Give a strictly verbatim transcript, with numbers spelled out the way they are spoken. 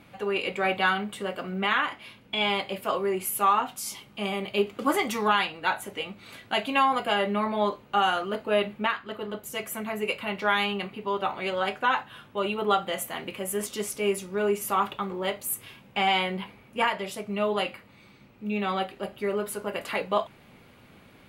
The way it dried down to like a matte, and it felt really soft, and it wasn't drying. That's the thing. Like, you know, like a normal uh, liquid, matte liquid lipstick, sometimes they get kind of drying and people don't really like that. Well, you would love this then, because this just stays really soft on the lips, and yeah, there's like no like, you know, like like your lips look like a tight bow.